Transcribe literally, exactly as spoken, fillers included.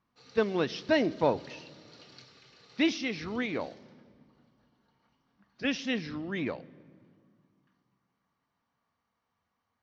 victimless thing, folks. This is real. This is real.